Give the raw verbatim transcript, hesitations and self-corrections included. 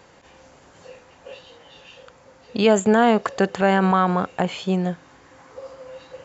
я знаю кто твоя мама афина